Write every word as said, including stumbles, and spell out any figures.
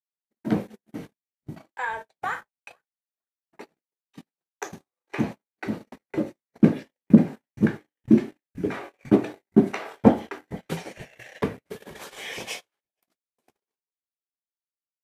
Add back.